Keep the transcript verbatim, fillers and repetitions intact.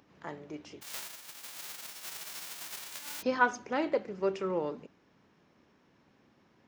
and military. He has played a pivotal role